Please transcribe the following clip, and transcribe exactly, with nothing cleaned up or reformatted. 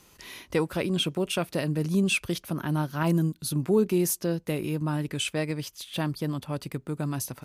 Der ukrainische Botschafter in Berlin spricht von einer reinen Symbolgeste. Der ehemalige Schwergewichtschampion und heutige Bürgermeister von